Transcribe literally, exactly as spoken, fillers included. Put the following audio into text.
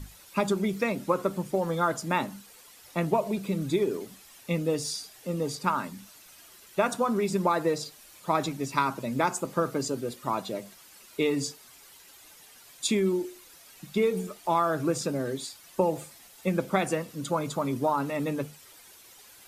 had to rethink what the performing arts meant and what we can do in this in this time. That's one reason why this project is happening. That's the purpose of this project, is to give our listeners, both in the present in twenty twenty-one and in the